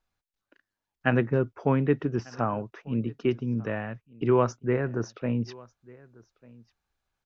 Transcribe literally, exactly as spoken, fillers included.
And the girl pointed to the south, indicating that it was there the strange